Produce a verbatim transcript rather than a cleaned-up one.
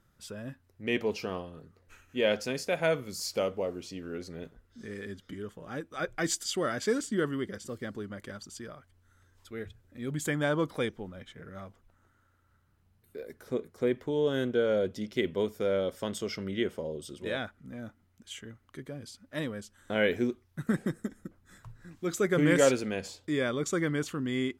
Say? Mapletron. Yeah, it's nice to have a stud wide receiver, isn't it? It's beautiful. I, I, I swear, I say this to you every week. I still can't believe Metcalf's a Seahawk. It's weird. And you'll be saying that about Claypool next year, Rob. Uh, Claypool and uh, D K, both uh, fun social media follows as well. Yeah, yeah, that's true. Good guys. Anyways. All right, who... looks like a who miss. You got as a miss? Yeah, looks like a miss for me.